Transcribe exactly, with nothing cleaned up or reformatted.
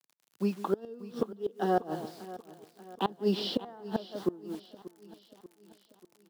We grow from the earth, and we share her fruit.